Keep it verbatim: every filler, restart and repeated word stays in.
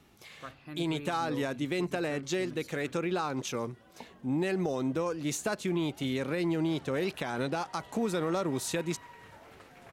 In Italia diventa legge il decreto rilancio. Nel mondo, gli Stati Uniti, il Regno Unito e il Canada accusano la Russia di